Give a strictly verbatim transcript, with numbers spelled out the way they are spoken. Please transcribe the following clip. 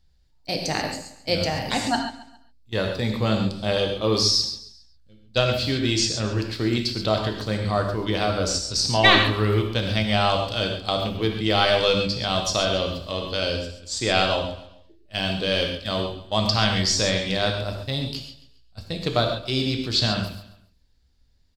It does. It yeah. does. I yeah, I think when I, I was done a few of these uh, retreats with Doctor Klinghardt, where we have a, a smaller yeah. group and hang out uh, out in Whidbey Island, you know, outside of of uh, Seattle. And uh, you know, one time he was saying, "Yeah, I think I think about eighty percent